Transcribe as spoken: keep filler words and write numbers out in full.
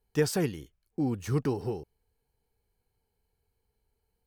त्यसैले ऊ झुटो हो।